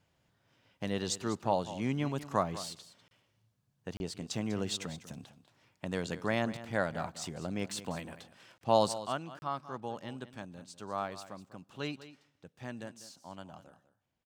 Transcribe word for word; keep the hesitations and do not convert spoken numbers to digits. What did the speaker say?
And it is through Paul's union with Christ that he is continually strengthened. And there is a grand paradox here. Let me explain it. Paul's unconquerable independence derives from complete dependence on another.